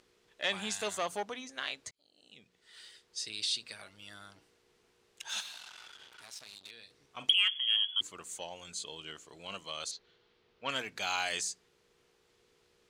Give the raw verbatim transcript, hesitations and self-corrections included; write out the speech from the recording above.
And wow. he still fell for it, but he's nineteen. See, she got him young. That's how you do it. I'm for the fallen soldier, for one of us, one of the guys